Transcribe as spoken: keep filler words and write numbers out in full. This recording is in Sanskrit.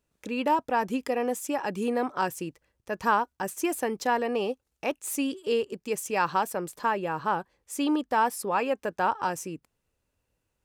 क्रीडाप्राधिकरणस्य अधीनम् आसीत् तथा अस्य सञ्चालने एच्.सी.ए. इत्यस्याः संस्थायाः सीमिता स्वायत्तता आसीत्।